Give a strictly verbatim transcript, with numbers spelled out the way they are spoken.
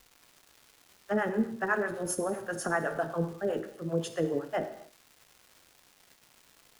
Then batters will select the side of the home plate from which they will hit.